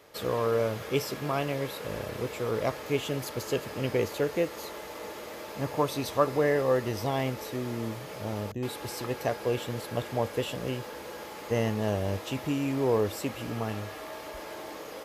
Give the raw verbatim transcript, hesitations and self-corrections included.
or uh, A S I C miners, uh, which are application-specific integrated circuits. And of course, these hardware are designed to uh, do specific calculations much more efficiently than uh, G P U or C P U mining.